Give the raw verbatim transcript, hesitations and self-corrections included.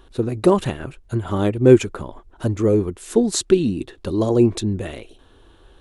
so they got out and hired a motor car and drove at full speed to Lullington Bay.